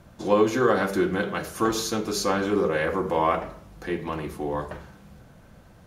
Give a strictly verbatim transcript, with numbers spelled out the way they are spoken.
Disclosure, I have to admit, my first synthesizer that I ever bought, paid money for,